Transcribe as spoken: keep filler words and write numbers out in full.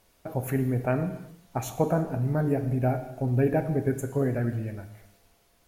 Honelako filmetan, askotan animaliak dira kondairak betetzeko erabilienak.